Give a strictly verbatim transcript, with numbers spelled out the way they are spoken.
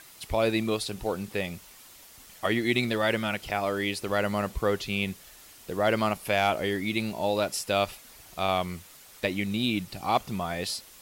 It's probably the most important thing. Are you eating the right amount of calories, the right amount of protein, the right amount of fat? Are you eating all that stuff um, that you need to optimize